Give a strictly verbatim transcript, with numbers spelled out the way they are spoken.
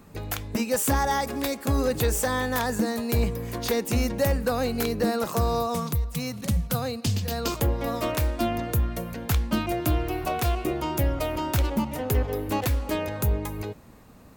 دیگه سرک میکوچه سر نزنی چتی دل دوینی دل خو چتی دل دوینی دل خو